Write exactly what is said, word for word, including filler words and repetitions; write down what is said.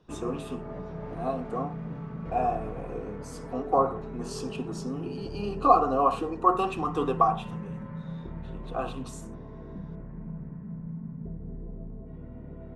enfim. É, então, é, concordo nesse sentido, assim. E, e, claro, né, eu acho importante manter o debate também. A gente... A gente